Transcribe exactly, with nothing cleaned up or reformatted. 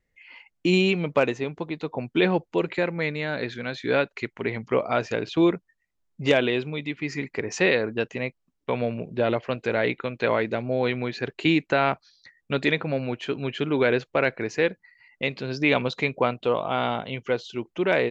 Y me parece un poquito complejo porque Armenia es una ciudad que, por ejemplo, hacia el sur ya le es muy difícil crecer, ya tiene como mu- ya la frontera ahí con Tebaida muy, muy cerquita, no tiene como muchos, muchos lugares para crecer. Entonces, digamos que en cuanto a infraestructura